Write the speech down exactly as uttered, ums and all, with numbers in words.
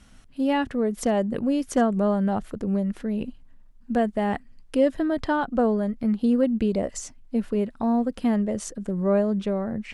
He afterwards said that we sailed well enough with the wind free, but that, give him a taut bowline and he would beat us, if we had all the canvas of the Royal George.